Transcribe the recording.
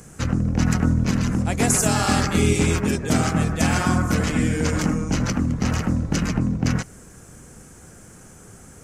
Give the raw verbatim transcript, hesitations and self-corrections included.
I guess I need to dumb it down for you.